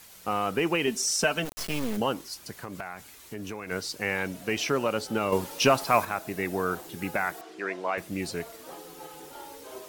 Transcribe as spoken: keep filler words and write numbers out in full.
Uh, they waited seventeen months to come back and join us, and they sure let us know just how happy they were to be back hearing live music.